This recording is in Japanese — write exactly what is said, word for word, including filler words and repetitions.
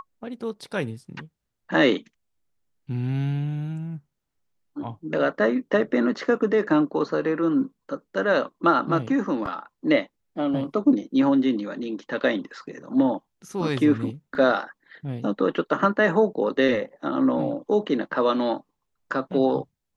割と近いですね。はい。うーん。あ、だから台、台北の近くで観光されるんだったら、まあ、まあはい。きゅうふんはね、あの、はい。特に日本人には人気高いんですけれども、そまあ、きゅうふんうですよね。か、はい。あとはちょっと反対方向で、あはい。の、大きな川の河うんうん。口